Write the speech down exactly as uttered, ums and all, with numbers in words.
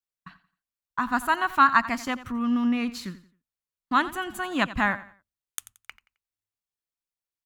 Afasa no fa akɛhyɛ puru no n'ekyir. Hɔn tenten yɛ pɛr.